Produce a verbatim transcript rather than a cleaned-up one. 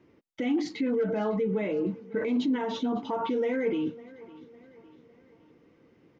Thanks to Rebelde Way, her international popularity